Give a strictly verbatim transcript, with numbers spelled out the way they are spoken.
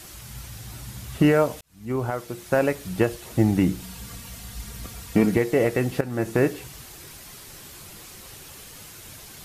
Here you have to select just Hindi. You will get an attention message.